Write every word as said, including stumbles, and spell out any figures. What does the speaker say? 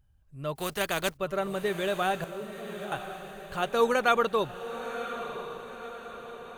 नको त्या कागदपत्रांमध्ये वेळ वाया घालवू नका. खातं उघडा ताबडतोब!